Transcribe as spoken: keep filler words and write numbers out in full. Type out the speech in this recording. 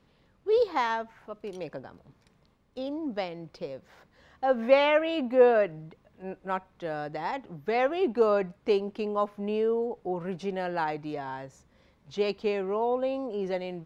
We have අපි මේක ගමු. Inventive. A very good, not uh, that, very good thinking of new original ideas. J K Rowling is an